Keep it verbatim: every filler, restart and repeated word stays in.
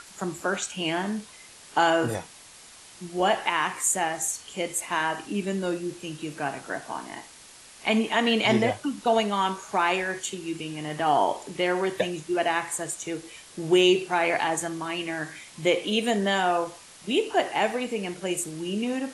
from firsthand of yeah. what access kids have, even though you think you've got a grip on it. And I mean, and yeah. this was going on prior to you being an adult. There were things yeah. you had access to way prior as a minor that even though we put everything in place we knew to